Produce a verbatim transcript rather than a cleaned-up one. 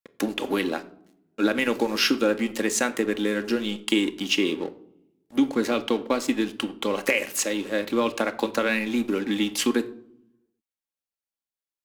appunto quella, la meno conosciuta, la più interessante per le ragioni che dicevo. Dunque salto quasi del tutto la terza, rivolta a raccontare nel libro, l'insurrezione